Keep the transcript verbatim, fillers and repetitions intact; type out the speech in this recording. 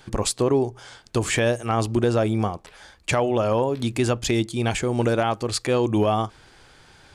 prostoru. To vše nás bude zajímat. Čau Leo, díky za přijetí našeho moderátorského dua.